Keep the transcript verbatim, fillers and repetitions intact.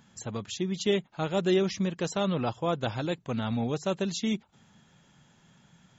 سبب شوی چې هغه د یو شمېر کسانو لخوا د هلک په نامه وساتل شي